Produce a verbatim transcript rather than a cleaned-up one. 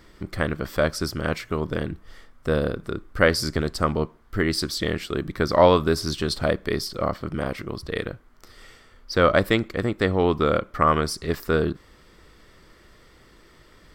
kind of effects as magical, then the the price is going to tumble pretty substantially, because all of this is just hype based off of Madrigal's data. So I think I think they hold a promise if the